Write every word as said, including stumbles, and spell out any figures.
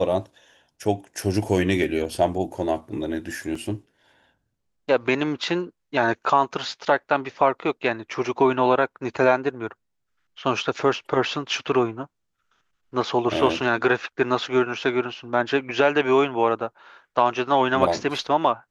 Valorant çok çocuk oyunu geliyor. Sen bu konu hakkında ne düşünüyorsun? Ya benim için yani Counter Strike'tan bir farkı yok, yani çocuk oyunu olarak nitelendirmiyorum. Sonuçta first person shooter oyunu. Nasıl olursa olsun, Evet. yani grafikleri nasıl görünürse görünsün. Bence güzel de bir oyun bu arada. Daha önceden oynamak Ben istemiştim ama